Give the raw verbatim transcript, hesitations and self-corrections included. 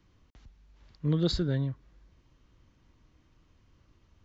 ну до свидания